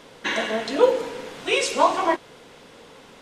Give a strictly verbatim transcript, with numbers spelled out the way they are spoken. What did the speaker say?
Further ado, please welcome our